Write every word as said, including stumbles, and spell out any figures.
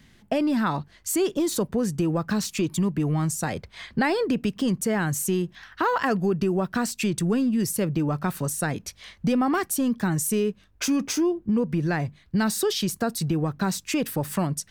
anyhow say im suppose dey waka straight no be one side. Na im the pikin tell am say how I go dey waka straight when you sef dey waka for side. The mama think am say true true no be lie. Na so she start to dey waka straight for front